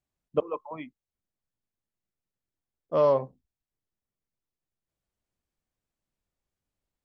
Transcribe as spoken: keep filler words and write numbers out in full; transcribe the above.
دولة قوية. اه.